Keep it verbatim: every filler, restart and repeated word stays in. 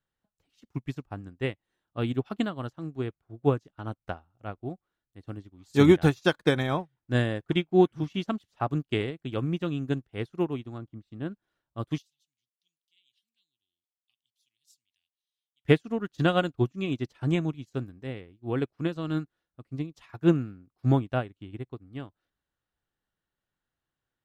택시 불빛을 봤는데 어, 이를 확인하거나 상부에 보고하지 않았다라고 네, 전해지고 있습니다. 여기부터 시작되네요. 네, 그리고 두 시 삼십사 분께 그 연미정 인근 배수로로 이동한 김 씨는 어, 두 시 배수로를 지나가는 도중에 이제 장애물이 있었는데 원래 군에서는 굉장히 작은 구멍이다 이렇게 얘기를 했거든요.